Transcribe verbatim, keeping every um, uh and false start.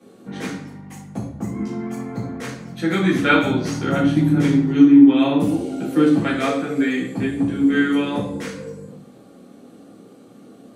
Check out these bevels, they're actually cutting really well. The first time I got them, they didn't do very well.